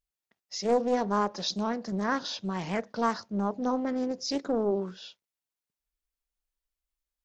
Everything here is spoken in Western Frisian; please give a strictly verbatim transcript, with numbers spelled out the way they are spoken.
Sylvia waard de sneintenachts mei herklachten opnommen yn it sikehûs.